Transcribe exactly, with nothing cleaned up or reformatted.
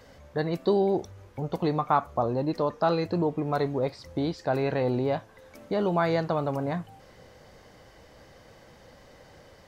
Dan itu untuk lima kapal, jadi total itu dua puluh lima ribu X P sekali rally ya. Ya lumayan teman-teman ya.